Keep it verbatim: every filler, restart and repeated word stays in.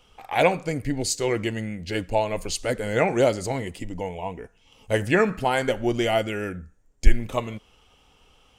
I don't think people still are giving Jake Paul enough respect, and they don't realize it's only going to keep it going longer. Like, if you're implying that Woodley either didn't come in